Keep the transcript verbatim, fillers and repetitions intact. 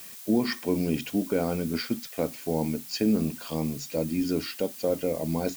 Ursprünglich trug er eine Geschützplattform mit Zinnenkranz, da diese Stadtseite am meisten